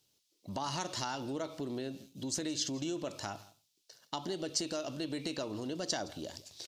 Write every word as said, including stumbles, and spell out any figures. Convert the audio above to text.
बाहर था, गोरखपुर में दूसरे स्टूडियो पर था, अपने बच्चे का अपने बेटे का उन्होंने बचाव किया है।